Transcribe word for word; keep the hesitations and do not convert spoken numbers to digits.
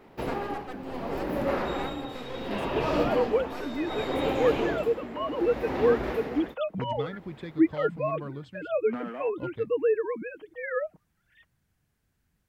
Would you mind if we take a call from one of our listeners? Not at all. Okay.